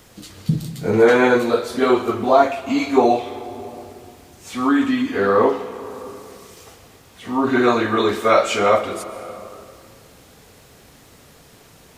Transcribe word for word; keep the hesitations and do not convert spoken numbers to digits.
And then let's go with the Black Eagle three D arrow. It's really, really fat shaft. It's